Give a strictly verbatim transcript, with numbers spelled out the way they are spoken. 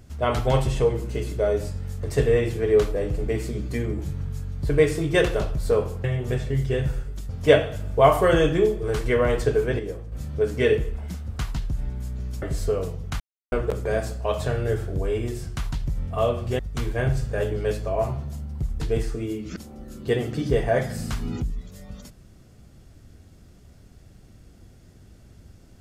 Now I'm going to show you, in case you guys, in today's video, that you can basically do to basically get them. So, mystery gift. Yeah, without further ado, let's get right into the video. Let's get it. Right, so, one of the best alternative ways of getting events that you missed on is basically getting P K Hex.